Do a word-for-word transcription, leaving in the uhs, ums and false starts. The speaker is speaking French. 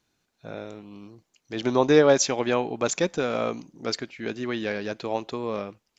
Euh, mais je me demandais, ouais, si on revient au, au basket, euh, parce que tu as dit, oui, il y a, il y a Toronto. euh,